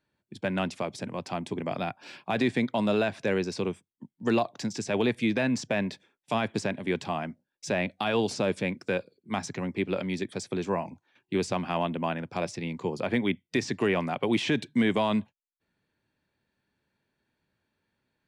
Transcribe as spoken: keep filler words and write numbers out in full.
We spend ninety-five percent of our time talking about that. I do think on the left, there is a sort of reluctance to say, well, if you then spend five percent of your time saying, I also think that massacring people at a music festival is wrong, you are somehow undermining the Palestinian cause. I think we disagree on that, but we should move on.